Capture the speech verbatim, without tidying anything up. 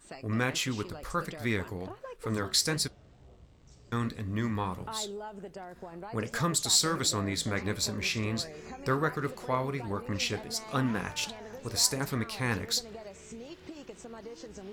will match you with the perfect vehicle from their extensive owned and new models. When it comes to service on these magnificent machines, their record of quality workmanship is unmatched, with a staff of mechanics